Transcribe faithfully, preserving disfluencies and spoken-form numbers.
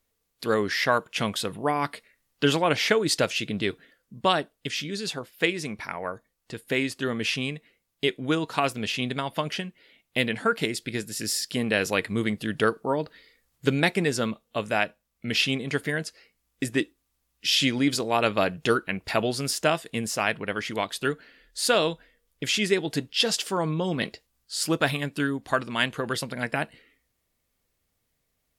throw sharp chunks of rock. There's a lot of showy stuff she can do. But if she uses her phasing power to phase through a machine, it will cause the machine to malfunction. And in her case, because this is skinned as like moving through Dirt World, the mechanism of that machine interference is that she leaves a lot of uh, dirt and pebbles and stuff inside whatever she walks through. So if she's able to just for a moment slip a hand through part of the Mind Probe or something like that,